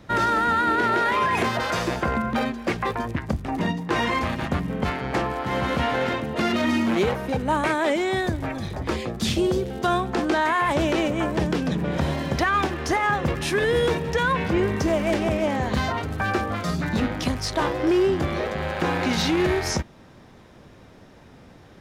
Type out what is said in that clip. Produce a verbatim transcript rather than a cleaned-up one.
If you're lying, keep on lying. Don't tell the truth, don't you dare. You can't stop me, 'cause you